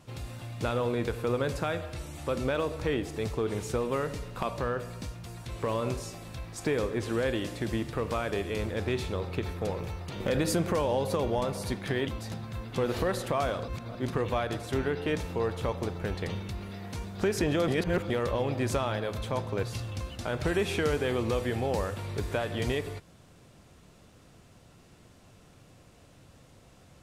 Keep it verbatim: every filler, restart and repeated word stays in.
Not only the filament type, but metal paste including silver, copper, bronze, steel is ready to be provided in additional kit form. Edison Pro also wants to create, for the first trial, we provide extruder kit for chocolate printing. Please enjoy your own design of chocolates. I'm pretty sure they will love you more with that unique